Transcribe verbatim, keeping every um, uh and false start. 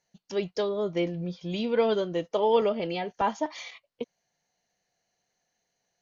y todo de mis libros donde todo lo genial pasa.